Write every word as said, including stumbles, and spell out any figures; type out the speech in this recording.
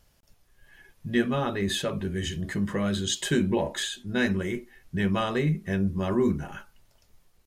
Nirmali subdivision comprises two blocks, namely Nirmali and Maruna.